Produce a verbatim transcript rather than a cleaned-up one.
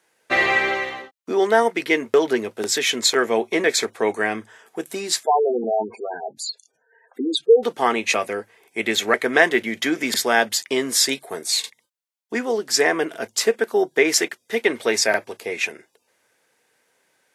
We will now begin building a position servo indexer program with these follow-along labs. These build upon each other. It is recommended you do these labs in sequence. We will examine a typical basic pick-and-place application.